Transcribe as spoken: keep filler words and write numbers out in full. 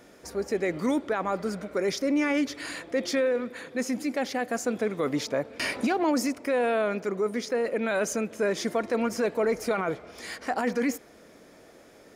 Expoziție de grupe, am adus bucureștenii aici, deci ne simțim ca și acasă în Târgoviște. Eu am auzit că în Târgoviște sunt și foarte mulți colecționari. Aș dori